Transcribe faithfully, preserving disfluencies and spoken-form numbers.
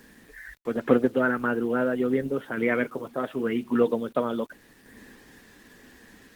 pues después de toda la madrugada lloviendo, salí a ver cómo estaba su vehículo, cómo estaban los